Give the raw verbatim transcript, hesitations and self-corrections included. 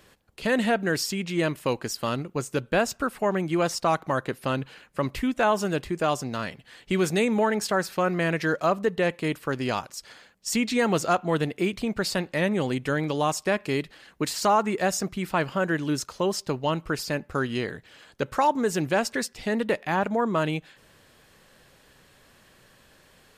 Ken Hebner's C G M Focus Fund was the best performing U S stock market fund from two thousand to two thousand nine. He was named Morningstar's Fund Manager of the Decade for the odds. C G M was up more than eighteen percent annually during the last decade, which saw the S and P five hundred lose close to one percent per year. The problem is investors tended to add more money